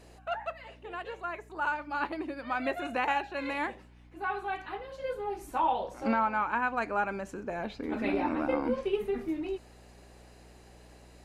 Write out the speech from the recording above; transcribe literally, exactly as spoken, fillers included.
Can I just like slide mine, my Missus Dash in there? Because I was like, I know she doesn't like salt. So. No, no, I have like a lot of Missus Dash. Okay, yeah, I can put these if you need.